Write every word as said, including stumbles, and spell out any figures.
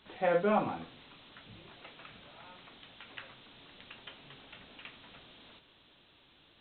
Herr Börmann.